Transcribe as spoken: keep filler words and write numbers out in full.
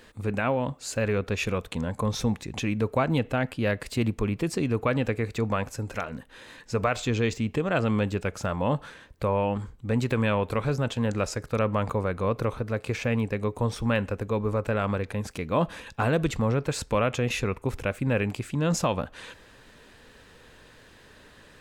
wydało serio te środki na konsumpcję, czyli dokładnie tak, jak chcieli politycy i dokładnie tak, jak chciał bank centralny. Zobaczcie, że jeśli tym razem będzie tak samo, to będzie to miało trochę znaczenia dla sektora bankowego, trochę dla kieszeni tego konsumenta, tego obywatela amerykańskiego, ale być może też spora część środków trafi na rynki finansowe.